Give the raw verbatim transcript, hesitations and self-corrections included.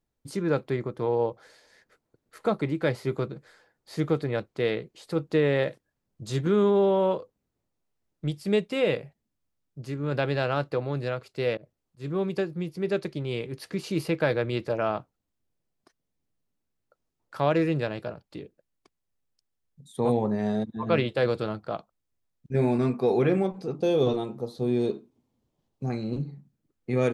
一部だということを深く理解すること、することによって、人って自分を見つめて、自分はダメだなって思うんじゃなくて、自分を見た、見つめたときに美しい世界が見えたら変われるんじゃないかなっていう。わ、そうね。わかる言いたいことなんか。でもなんか俺も例えばなんかそういう、何いわゆる